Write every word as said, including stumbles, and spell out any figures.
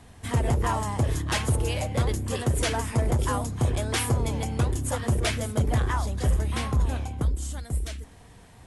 How to out, I'm scared of the dick till I heard it out. And listening to no, trying to let them in the out. Just for him, I'm trying to